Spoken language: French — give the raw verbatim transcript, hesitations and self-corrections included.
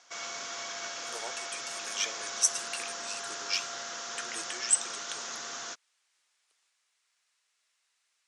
Brandt étudie la germanistique et la musicologie, tous les deux jusqu'au doctorat.